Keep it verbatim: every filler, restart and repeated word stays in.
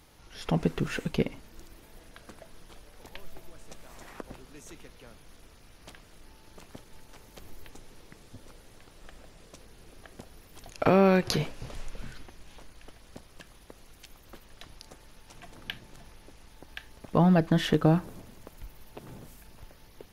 Je suis trompé de touche, ok. Ok. Bon, maintenant je fais quoi?